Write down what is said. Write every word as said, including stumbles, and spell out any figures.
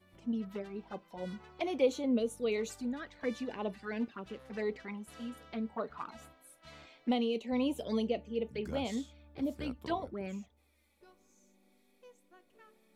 can be very helpful. In addition, most lawyers do not charge you out of your own pocket for their attorney's fees and court costs. Many attorneys only get paid if they win, and if they don't win,